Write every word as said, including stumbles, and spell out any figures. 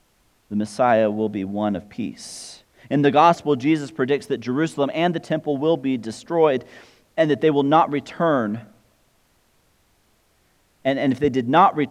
The Messiah will be one of peace. In the gospel, Jesus predicts that Jerusalem and the temple will be destroyed and that they will not return. And, and if they did not return,